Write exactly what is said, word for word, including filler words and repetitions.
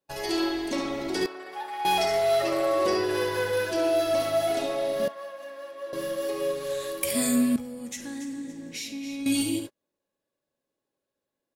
看不穿是一